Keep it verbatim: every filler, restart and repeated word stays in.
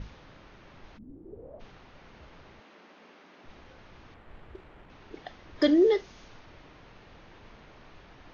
Kính